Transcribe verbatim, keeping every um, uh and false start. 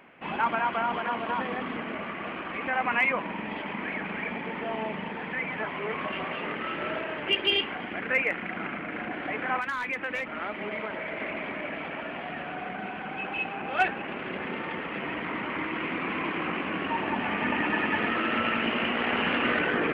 बना बना बना बना बना इस तरह बनाइयो। बन रही है इस तरह बना, आगे से देख। हाँ पूरी बना।